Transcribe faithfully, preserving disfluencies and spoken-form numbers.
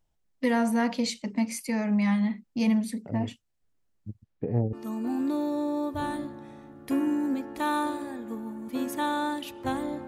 Biraz daha keşfetmek istiyorum yani yeni Evet. müzikler. E, Dans mon ovale, tout métal au visage pâle.